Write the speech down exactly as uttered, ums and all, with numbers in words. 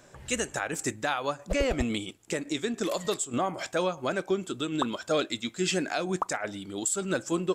كده انت عرفت الدعوة جاية من مين. كان ايفنت لأفضل صناع محتوى وانا كنت ضمن المحتوى الإديوكيشن او التعليمي. وصلنا الفندق